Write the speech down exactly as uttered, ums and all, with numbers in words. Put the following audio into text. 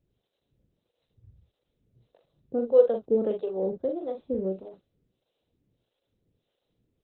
Погода в городе Волкове на сегодня.